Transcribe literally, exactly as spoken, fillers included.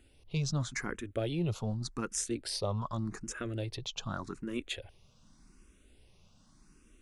He is not attracted by uniforms, but seeks some uncontaminated child of nature.